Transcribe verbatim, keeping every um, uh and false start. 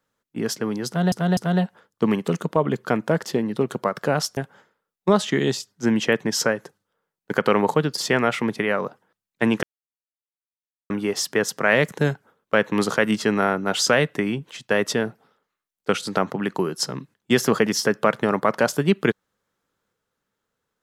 Если вы не знали, знали, знали, то мы не только паблик ВКонтакте, не только подкасты. У нас еще есть замечательный сайт, на котором выходят все наши материалы. Они там есть спецпроекты, поэтому заходите на наш сайт и читайте то, что там публикуется. Если вы хотите стать партнером подкаста Deep,